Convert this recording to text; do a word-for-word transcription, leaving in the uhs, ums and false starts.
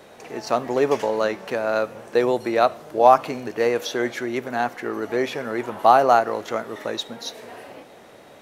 It's unbelievable. Like uh, they will be up walking the day of surgery, even after a revision or even bilateral joint replacements.